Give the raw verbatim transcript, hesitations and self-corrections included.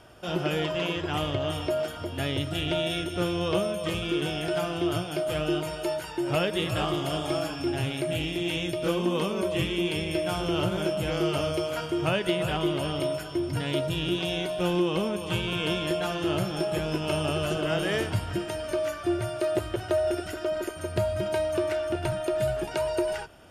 हरना नहीं तो जीना क्या, हरना नहीं तो जीना क्या, हरना नहीं तो जीना क्या। अरे